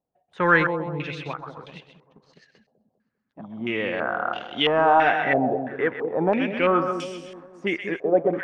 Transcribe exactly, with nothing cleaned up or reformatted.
Sorry, we just swapped. Yeah, yeah, and if and then he goes. See, like an